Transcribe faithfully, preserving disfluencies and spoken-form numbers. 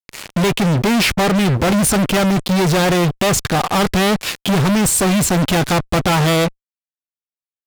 लेकिन देश भर में बड़ी संख्या में किए जा रहे टेस्ट का अर्थ है कि हमें सही संख्या का पता है।